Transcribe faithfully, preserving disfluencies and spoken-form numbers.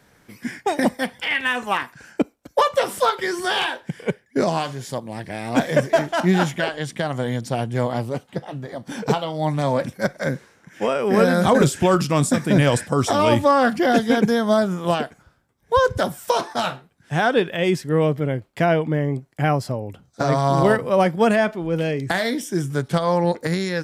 And I was like, what the fuck is that? You know, just something like that. Like, it, it, you just got, it's kind of an inside joke. I was like, God damn, I don't want to know it. What, what yeah. I would have splurged on something else personally. Oh, fuck. God, God damn. I was like, what the fuck? How did Ace grow up in a Coyote Man household? Like, uh, where, like what happened with Ace? Ace is the total, he is,